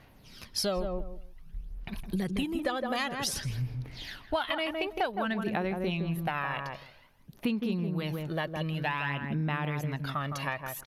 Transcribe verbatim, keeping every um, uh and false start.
So, Latinidad matters. Well, and I think that one of the other things that thinking with Latinidad matters in the context